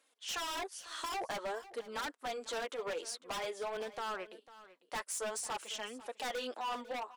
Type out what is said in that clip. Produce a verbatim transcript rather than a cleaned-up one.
Charles, however, could not venture to race by his own authority, taxes sufficient for carrying on war.